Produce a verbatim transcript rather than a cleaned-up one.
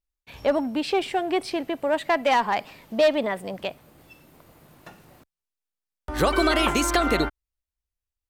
এবং বিশেষ সঙ্গীত শিল্পী পুরস্কার দেয়া হয় বেবি নাজনীনকে। রকমারি ডিসকাউন্টের